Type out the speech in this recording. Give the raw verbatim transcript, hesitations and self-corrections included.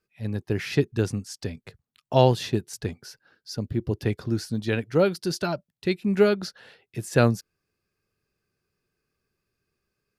and that their shit doesn't stink. All shit stinks. Some people take hallucinogenic drugs to stop taking drugs. It sounds